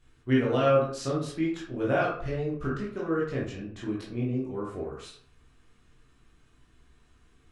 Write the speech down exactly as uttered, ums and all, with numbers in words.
We've allowed some speech without paying particular attention to its meaning or force.